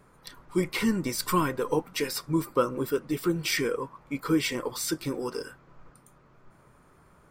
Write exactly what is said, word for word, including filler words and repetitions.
We can describe the object's movement with a differential equation of second order.